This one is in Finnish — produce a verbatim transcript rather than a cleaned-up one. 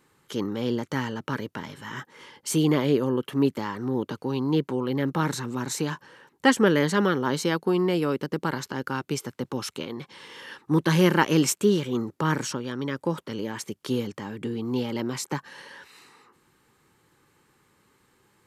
Kin meillä täällä pari päivää. Siinä ei ollut mitään muuta kuin nipullinen parsanvarsia, täsmälleen samanlaisia kuin ne, joita te parasta aikaa pistätte poskeenne. Mutta herra Elstirin parsoja minä kohteliaasti kieltäydyin nielemästä.